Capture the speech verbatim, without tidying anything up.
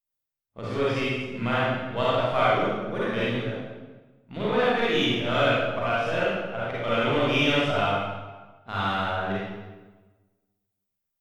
O si vos decís, man, what the fuck, uh, buena película. Muy buena peli, a ver, para hacer, con algunos guiños a, a